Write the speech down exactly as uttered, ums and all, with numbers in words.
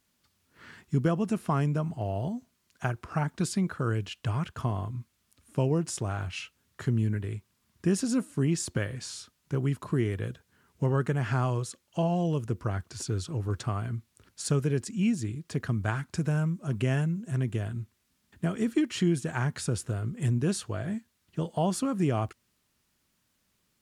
You'll be able to find them all at practicingcourage.com forward slash community. This is a free space that we've created where we're going to house all of the practices over time so that it's easy to come back to them again and again. Now, if you choose to access them in this way, you'll also have the option